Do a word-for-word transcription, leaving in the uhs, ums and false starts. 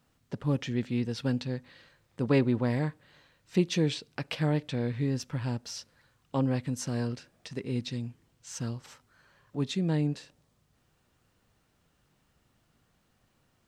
the poetry review this winter, The Way We Were, features a character who is perhaps unreconciled to the ageing self. Would you mind?